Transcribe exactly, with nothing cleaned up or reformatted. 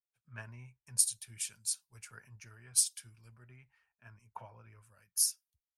many institutions which were injurious to liberty and equality of rights.